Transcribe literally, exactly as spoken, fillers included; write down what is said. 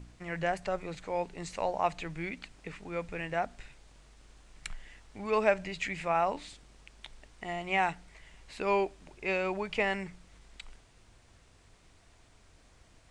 on your desktop. It's called install after boot. If we open it up, we will have these three files, and yeah, so uh, we can